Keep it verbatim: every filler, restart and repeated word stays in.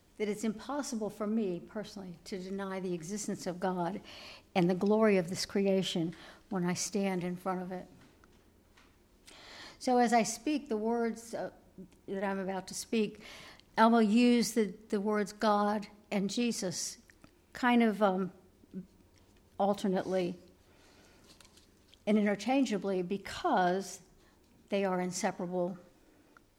that it's impossible for me personally to deny the existence of God and the glory of this creation when I stand in front of it. So as I speak the words uh, that I'm about to speak, I will use the, the words God and Jesus kind of um, alternately and interchangeably because they are inseparable.